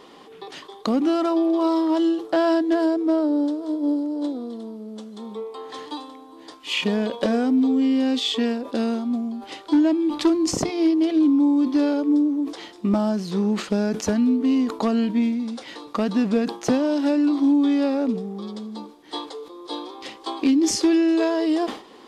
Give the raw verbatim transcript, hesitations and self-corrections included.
قد روع الأنام شآم يا شآم لم تنسيني المدام معزوفة بقلبي قد بتاها الهيام إن سل